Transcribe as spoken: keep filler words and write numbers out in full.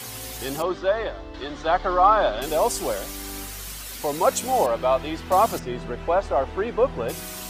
in Hosea, in Zechariah, and elsewhere. For much more about these prophecies, request our free booklet,